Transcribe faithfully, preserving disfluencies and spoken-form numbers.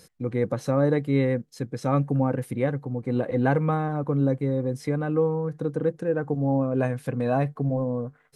lo que pasaba era que se empezaban como a resfriar, como que la- el arma con la que vencían a los extraterrestres era como las enfermedades como